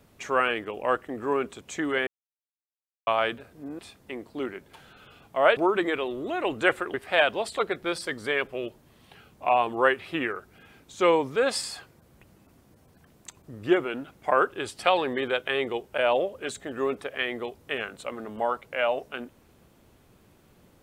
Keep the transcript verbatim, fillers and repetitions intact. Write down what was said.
triangle are congruent to two angles side included. All right, wording it a little different we've had. Let's look at this example um, right here. So this given part is telling me that angle L is congruent to angle N. So I'm going to mark L and